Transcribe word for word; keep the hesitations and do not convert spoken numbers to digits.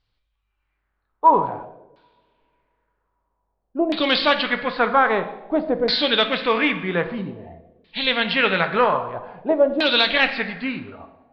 Ora, l'unico messaggio che può salvare queste persone da questo orribile fine è l'Evangelo della gloria, l'Evangelo della grazia di Dio.